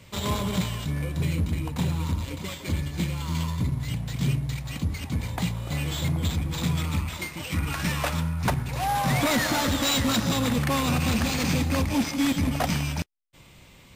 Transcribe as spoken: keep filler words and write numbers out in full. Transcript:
Ho tempi lo già, e qualche respirare. Passagem da salva de palmas, rapaziada, acertou o mosquito.